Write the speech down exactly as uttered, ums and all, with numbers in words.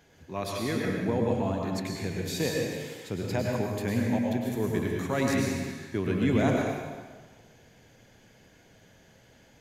Last year it went well behind its competitive set, so the Tabcorp team opted for a bit of crazy. Build a new app,